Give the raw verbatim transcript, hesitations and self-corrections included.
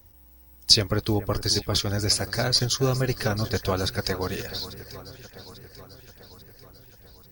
Siempre tuvo participaciones destacadas en sudamericanos de todas las categorías.